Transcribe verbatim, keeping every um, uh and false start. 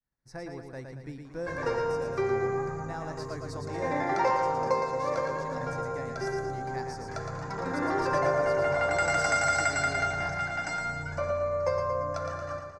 Table if they can beat Burnley. Now let's focus on the early which is Sheffield United against Newcastle.